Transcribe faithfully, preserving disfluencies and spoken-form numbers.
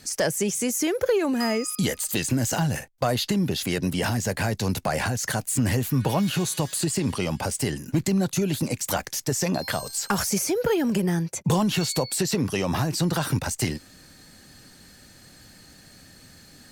dass sich sie Cymbrium heißt. Jetzt wissen es alle. Bei Stimmbeschwerden wie Heiserkeit und bei Halskratzen helfen Bronchostop Cymbrium-Pastillen mit dem natürlichen Extrakt des Sängerkrauts. Auch Cymbrium genannt. Bronchostop Cymbrium Hals- und Rachenpastillen.